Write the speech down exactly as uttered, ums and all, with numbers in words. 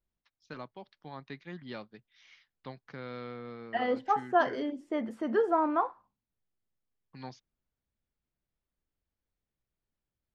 C'est la porte pour intégrer l'I A V. Donc, Euh, euh, je pense que tu, ça, tu... euh, c'est c'est deux ans, non? Non,